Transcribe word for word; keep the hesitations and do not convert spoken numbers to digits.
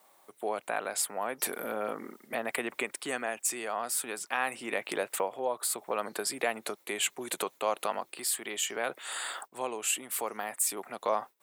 portál lesz majd. Ennek egyébként kiemelt célja az, hogy az álhírek, illetve a hoaxok, valamint az irányított és bújtatott tartalmak kiszűrésével valós információknak a